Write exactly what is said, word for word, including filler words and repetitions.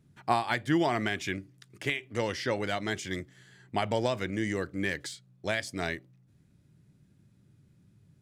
Uh, I do want to mention, can't go a show without mentioning my beloved New York Knicks last night.